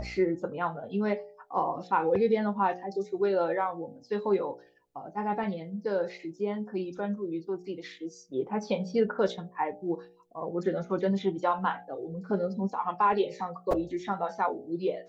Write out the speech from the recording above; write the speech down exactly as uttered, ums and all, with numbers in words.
是怎么样的？因为呃，法国这边的话，它就是为了让我们最后有呃大概半年的时间可以专注于做自己的实习，它前期的课程排布，呃，我只能说真的是比较满的。我们可能从早上八点上课，一直上到下午五点，